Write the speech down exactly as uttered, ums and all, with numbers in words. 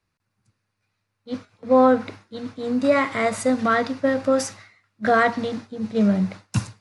It evolved in India as a multipurpose gardening implement.